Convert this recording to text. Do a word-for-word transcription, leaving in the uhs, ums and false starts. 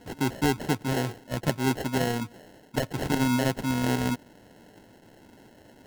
we field trip there a couple weeks ago, and got to see him matching the